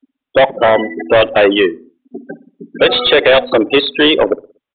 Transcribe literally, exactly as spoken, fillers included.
dot com dot A U. Let's check out some history of the